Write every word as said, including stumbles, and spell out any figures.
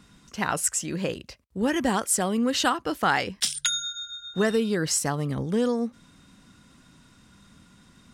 tasks you hate? What about selling with Shopify? Whether you're selling a little